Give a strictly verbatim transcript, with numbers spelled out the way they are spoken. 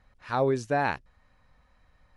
How is that?